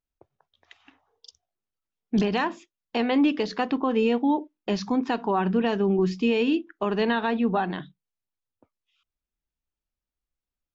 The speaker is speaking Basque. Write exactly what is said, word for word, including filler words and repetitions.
Beraz, hemendik eskatuko diegu hezkuntzako arduradun guztiei ordenagailu bana.